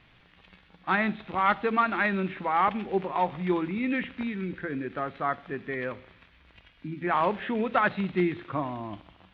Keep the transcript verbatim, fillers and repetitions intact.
Einst fragte man einen Schwaben, ob er auch Violine spielen könne. Da sagte der, ich glaub schon, dass ich das kann.